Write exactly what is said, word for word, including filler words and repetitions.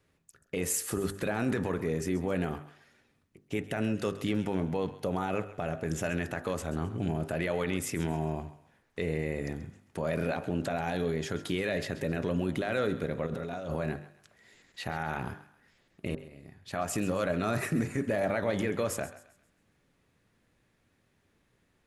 Es frustrante porque decís, bueno, ¿qué tanto tiempo me puedo tomar para pensar en estas cosas, ¿no? Como estaría buenísimo eh, poder apuntar a algo que yo quiera y ya tenerlo muy claro, y pero por otro lado, bueno, ya, eh, ya va siendo hora, ¿no? De, de agarrar cualquier cosa.